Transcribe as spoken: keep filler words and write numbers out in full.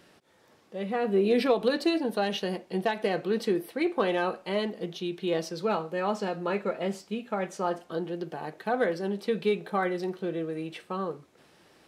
They have the usual Bluetooth. In fact, they have Bluetooth three point oh and a G P S as well. They also have micro S D card slots under the back covers, and a two gig card is included with each phone.